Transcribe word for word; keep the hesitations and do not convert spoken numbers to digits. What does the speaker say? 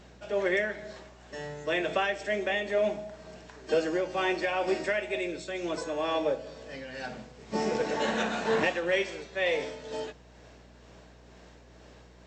Over here, playing the five-string banjo, does a real fine job. We can try to get him to sing once in a while, but ain't gonna happen. Had to raise his pay.